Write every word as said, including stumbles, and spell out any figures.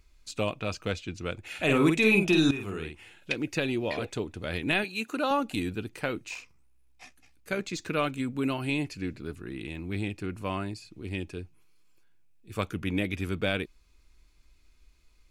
start to ask questions about it. Anyway, we're, we're doing, doing delivery. Let me tell you what cool. I talked about here. Now, you could argue that a coach, coaches could argue we're not here to do delivery, Ian. We're here to advise. We're here to, if I could be negative about it,